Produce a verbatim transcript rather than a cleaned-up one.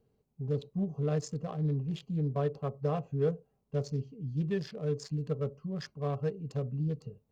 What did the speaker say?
Das Buch leistete einen wichtigen Beitrag dafür, dass sich Jiddisch als Literatursprache etablierte.